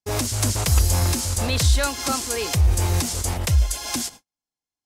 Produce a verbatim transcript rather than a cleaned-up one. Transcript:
Mission complete.